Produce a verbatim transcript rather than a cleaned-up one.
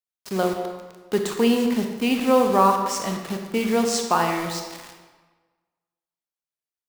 slope between cathedral rocks and cathedral spires,